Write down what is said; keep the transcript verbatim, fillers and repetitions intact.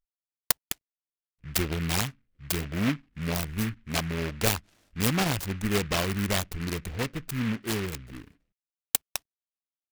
njũgũna, njogu, mwathi na mũũnga nĩo marabungire mbaũ iria iratũmire tũhote timu ĩyo ĩngĩ.